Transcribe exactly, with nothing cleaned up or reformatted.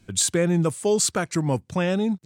spanning the full spectrum of planning,